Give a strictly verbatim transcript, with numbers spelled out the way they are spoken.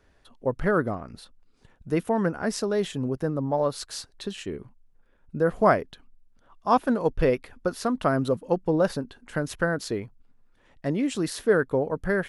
or paragons. They form in isolation within the mollusk's tissue. They're white, often opaque but sometimes of opalescent transparency, and usually spherical or pear